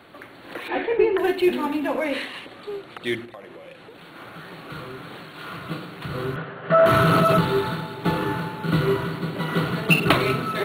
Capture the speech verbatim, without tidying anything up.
I can be in the hood too, Tommy, don't worry. Dude, party Wyatt.